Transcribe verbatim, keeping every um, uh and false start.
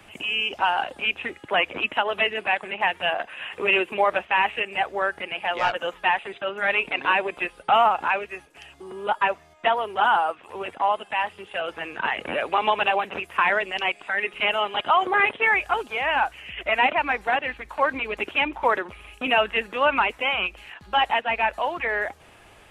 E, uh, e like E television back when they had the when it was more of a fashion network and they had a yeah. lot of those fashion shows running, and I would just oh I would just lo- I fell in love with all the fashion shows, and I at one moment I wanted to be Tyra, and then I turned a channel and like oh Mariah Carey, oh yeah, and I'd have my brothers record me with a camcorder, you know, just doing my thing. But as I got older,